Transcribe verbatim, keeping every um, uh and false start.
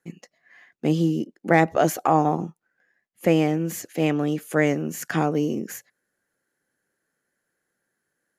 May he wrap us all, fans, family, friends, colleagues,